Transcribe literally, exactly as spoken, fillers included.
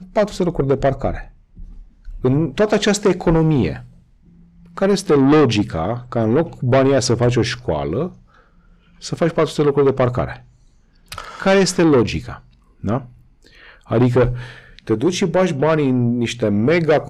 patru sute locuri de parcare. În toată această economie, care este logica ca în loc cu banii aia să faci o școală, să faci patru sute locuri de parcare? Care este logica? Da? Adică te duci și bagi banii în niște mega